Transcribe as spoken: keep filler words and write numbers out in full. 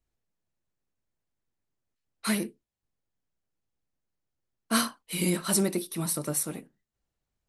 はい。あ、へえ、初めて聞きました、私、それ。